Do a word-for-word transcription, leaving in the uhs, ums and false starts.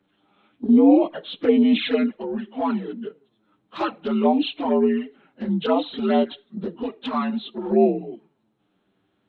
No explanation required. Cut the long story and just let the good times roll.